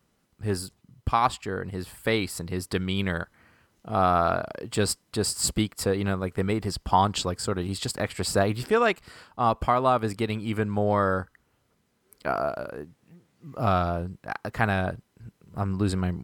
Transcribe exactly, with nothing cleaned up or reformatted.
his posture and his face and his demeanor uh, just just speak to, you know, like they made his paunch like sort of, he's just extra saggy. Do you feel like uh, Parlov is getting even more uh, uh, kind of, I'm losing my